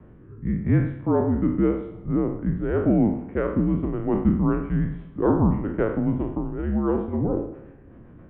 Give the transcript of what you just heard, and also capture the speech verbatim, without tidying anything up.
It's probably the best uh, example of capitalism and what differentiates our version of capitalism from anywhere else in the world.